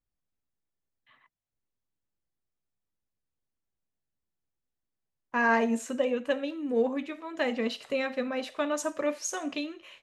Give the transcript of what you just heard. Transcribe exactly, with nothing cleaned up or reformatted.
Ah, isso daí eu também morro de vontade. Eu acho que tem a ver mais com a nossa profissão. Quem